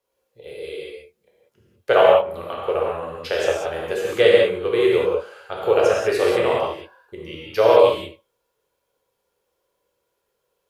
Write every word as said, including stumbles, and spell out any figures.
Ehm, però non ancora non c'è esattamente. Sul gaming lo vedo ancora sempre i soliti noti, quindi giochi